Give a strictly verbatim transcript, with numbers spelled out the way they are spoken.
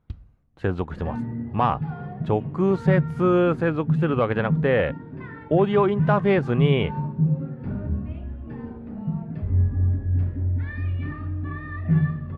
接続してます。まあ、直接接続してるわけじゃなくて、オーディオインターフェースに、